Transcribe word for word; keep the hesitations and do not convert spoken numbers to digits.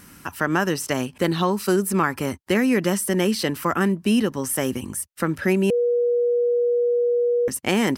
For Mother's Day, then Whole Foods Market. They're your destination for unbeatable savings. From premium and